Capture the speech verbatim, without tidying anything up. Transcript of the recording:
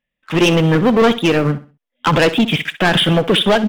Временно заблокирован. Обратитесь к старшему по шлагбауму.